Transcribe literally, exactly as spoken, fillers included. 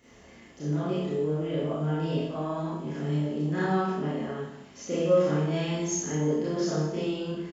do not need to worry about money at all if I have enough like uh stable finance I would do something